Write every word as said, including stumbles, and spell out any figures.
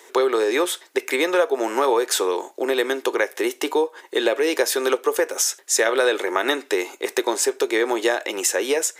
pueblo de Dios, describiéndola como un nuevo éxodo, un elemento característico en la predicación de los profetas. Se habla del remanente, este concepto que vemos ya en Isaías